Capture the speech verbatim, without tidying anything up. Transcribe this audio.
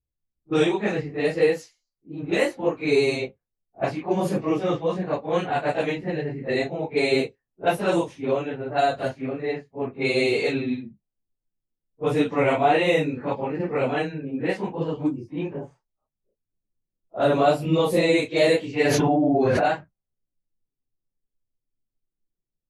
Lo único que necesitarías es inglés, porque así como se producen los juegos en Japón, acá también se necesitaría como que las traducciones, las adaptaciones, porque el pues el programar en japonés y el programar en inglés son cosas muy distintas. Además, no sé qué área quisieras tú, ¿verdad?